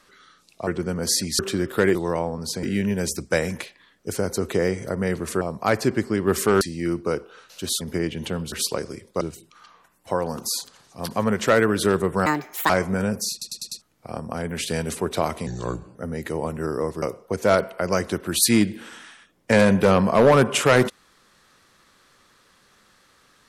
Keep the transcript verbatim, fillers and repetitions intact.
I refer to them as C C. To the credit, we're all in the same union as the bank, if that's okay. I may refer, um, I typically refer to you, but just same page in terms of slightly, but of parlance. Um, I'm going to try to reserve around five minutes. Um, I understand if we're talking, or I may go under or over. With that, I'd like to proceed. And um, I want to try to